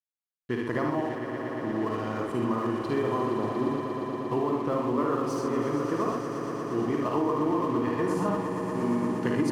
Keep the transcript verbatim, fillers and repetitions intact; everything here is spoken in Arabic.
في التجمع وفي المارجريتيا برضه موجود. هو انت مجرد بس هي بنت كده وبيبقى هو دور مجهزها تجهيز